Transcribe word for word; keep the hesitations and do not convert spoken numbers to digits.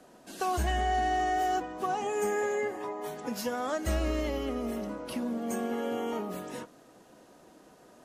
तो है पर जाने क्यों